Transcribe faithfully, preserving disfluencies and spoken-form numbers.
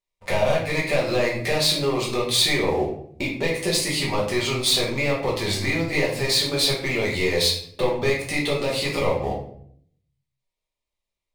Καρά-Greek Online Casinos ντοτ co. Οι παίκτες στοιχηματίζουν σε μία από τις δύο διαθέσιμες επιλογές, τον παίκτη ή τον ταχυδρόμο.